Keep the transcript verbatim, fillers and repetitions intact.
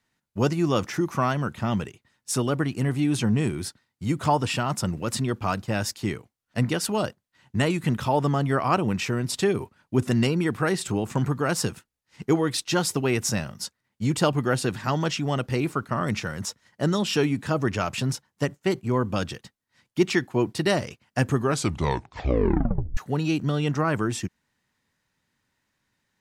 Whether you love true crime or comedy, celebrity interviews or news, you call the shots on what's in your podcast queue. And guess what? Now you can call them on your auto insurance too with the Name Your Price tool from Progressive. It works just the way it sounds. You tell Progressive how much you want to pay for car insurance, and they'll show you coverage options that fit your budget. Get your quote today at Progressive dot com. twenty-eight million drivers who